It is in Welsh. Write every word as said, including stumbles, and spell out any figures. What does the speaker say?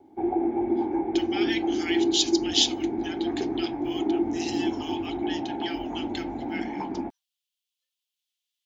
Dyma enghraifft sut mae sefydliad yn cydnabod, ymddiheuro a gwneud yn iawn am gamgymeriad.